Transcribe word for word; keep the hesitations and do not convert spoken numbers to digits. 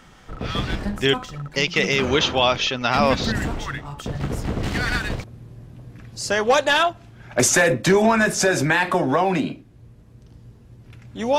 Dude, A K A Wish Wash in the house. Say what now? I said do one that says macaroni. You want